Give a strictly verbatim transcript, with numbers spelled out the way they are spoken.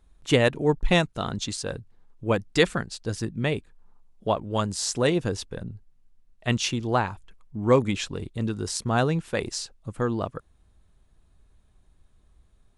Jed or Panthon, she said. What difference does it make what one's slave has been? And she laughed roguishly into the smiling face of her lover.